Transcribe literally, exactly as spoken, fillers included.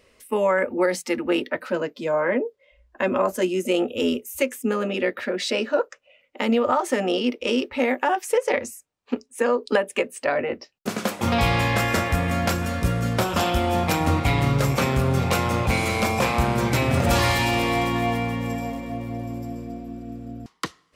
for worsted weight acrylic yarn. I'm also using a six millimeter crochet hook, and you will also need a pair of scissors. So let's get started.